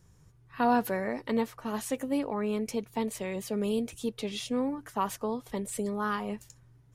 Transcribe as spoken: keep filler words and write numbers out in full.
However, enough classically oriented fencers remained to keep traditional classical fencing alive.